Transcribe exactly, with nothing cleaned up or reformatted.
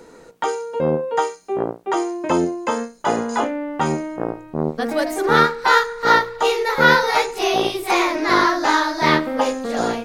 Let's put some ha ha ha in the holidays and la la laugh with joy.